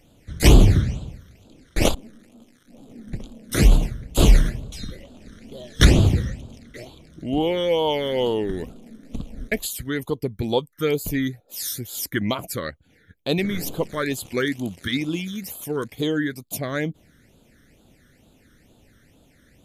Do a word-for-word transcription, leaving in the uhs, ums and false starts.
Whoa! Next, we've got the Bloodthirsty Schemata. Enemies cut by this blade will bleed for a period of time.